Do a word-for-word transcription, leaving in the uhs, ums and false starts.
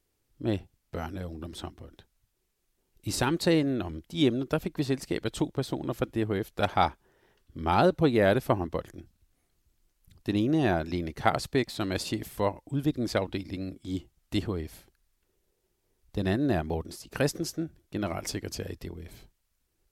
med børne- og ungdomshåndbold. I samtalen om de emner, der fik vi selskab af to personer fra D H F, der har meget på hjerte for håndbolden. Den ene er Lene Karsbæk, som er chef for udviklingsafdelingen i D H F. Den anden er Morten Stig Christensen, generalsekretær i D H F.